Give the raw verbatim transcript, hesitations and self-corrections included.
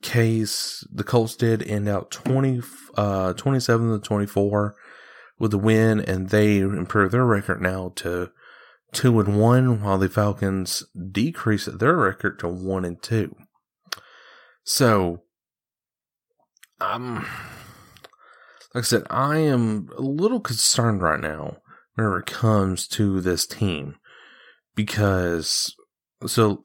case, the Colts did end out twenty, uh, twenty-seven to twenty-four with the win, and they improved their record now to two and one, while the Falcons decreased their record to one and two. So, um, like I said, I am a little concerned right now whenever it comes to this team, because so